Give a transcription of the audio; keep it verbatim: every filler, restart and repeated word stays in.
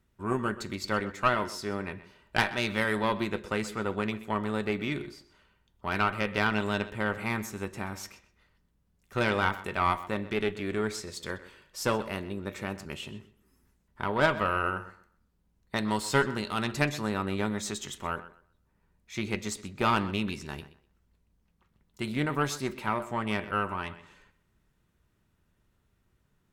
rumored to be starting trials soon, and that may very well be the place where the winning formula debuts. Why not head down and lend a pair of hands to the task? Claire laughed it off, then bid adieu to her sister, so ending the transmission. However, and most certainly unintentionally on the younger sister's part, she had just begun Mimi's night. The University of California at Irvine